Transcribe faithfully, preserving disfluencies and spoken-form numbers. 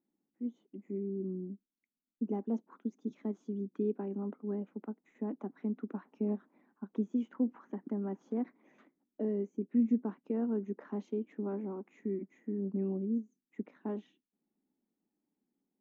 plus du, mmh, de la place pour tout ce qui est créativité. Par exemple, ouais, faut pas que tu a tu apprennes tout par cœur. Alors qu'ici, je trouve pour certaines matières, heu, c'est plus du par cœur, heu, du cracher, tu vois? Genre tu tu mémorises, tu craches.